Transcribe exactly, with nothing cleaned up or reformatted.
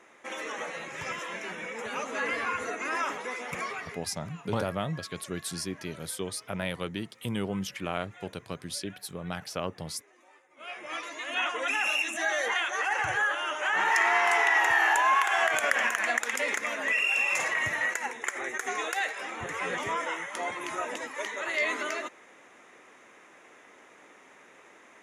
pour cent de ouais. ta vente parce que tu vas utiliser tes ressources anaérobiques et neuromusculaires pour te propulser, puis tu vas max out ton système.